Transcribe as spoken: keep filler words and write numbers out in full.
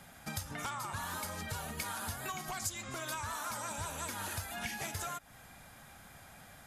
Non pas chic là.